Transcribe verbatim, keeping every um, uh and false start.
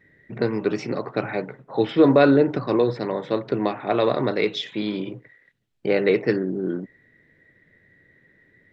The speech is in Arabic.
ده المدرسين اكتر حاجة، خصوصا بقى اللي انت خلاص انا وصلت لمرحلة بقى ما لقيتش فيه، يعني لقيت